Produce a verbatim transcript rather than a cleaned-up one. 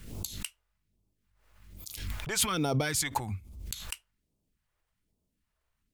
This one na bicycle.